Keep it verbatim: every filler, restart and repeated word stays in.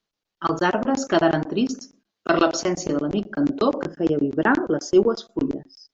Els arbres quedaren trists per l'absència de l'amic cantor que feia vibrar les seues fulles.